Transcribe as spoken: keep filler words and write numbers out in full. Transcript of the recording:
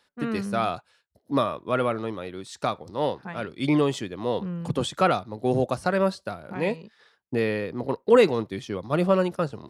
ててうん。さ、まあ、我々の今いるシカゴのはい。あるイリノイ州でも今うん。年からま、合法化されましたよね。はい。で、ま、このオレゴンっていう州はマリファナに関しても